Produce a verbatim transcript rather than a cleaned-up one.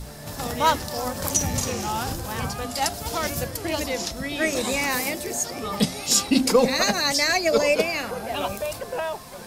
Mom. Or sometimes they're not. Wow. But that's part of the primitive breed. breed. Yeah, interesting. Yeah, now you lay down.